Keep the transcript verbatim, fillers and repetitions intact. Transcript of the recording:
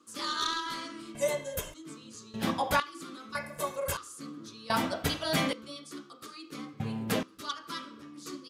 All bodies on the microphone for us and G. All the people in the dance agree that we qualify to represent